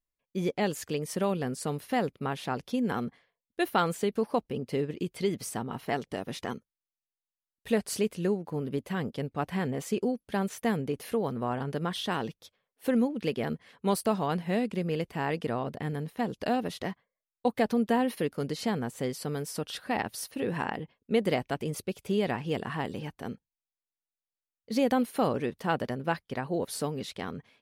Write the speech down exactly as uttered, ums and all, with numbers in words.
I älsklingsrollen som fältmarskalkinnan befann sig på shoppingtur i trivsamma fältöversten. Plötsligt log hon vid tanken på att hennes i operan ständigt frånvarande marskalk förmodligen måste ha en högre militär grad än en fältöverste och att hon därför kunde känna sig som en sorts chefsfru här med rätt att inspektera hela härligheten. Redan förut hade den vackra hovsångerskan